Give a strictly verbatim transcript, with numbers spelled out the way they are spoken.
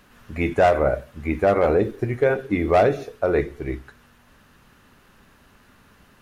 Guitarra, guitarra elèctrica i baix elèctric.